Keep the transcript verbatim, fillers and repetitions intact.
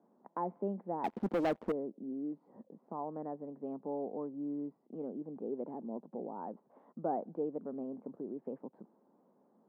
I think that people like to use Solomon as an example, or use, you know, even David had multiple wives, but David remained completely faithful to